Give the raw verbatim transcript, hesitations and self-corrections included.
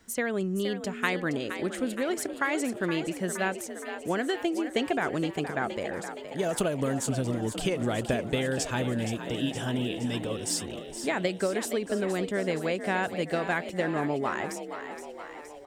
necessarily need to hibernate, which was really surprising for me because that's one of the things you think about when you think about bears. Yeah, that's what I learned since I was a little kid, right? That bears hibernate, they eat honey, and they go to sleep. Yeah, they go to sleep in the winter, they wake up, they go back to their normal lives.